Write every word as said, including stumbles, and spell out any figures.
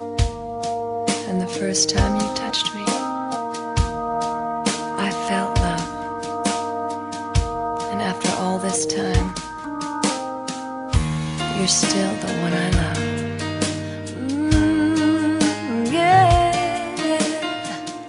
And the first time you touched me, I felt love. And after all this time, you're still the one I love.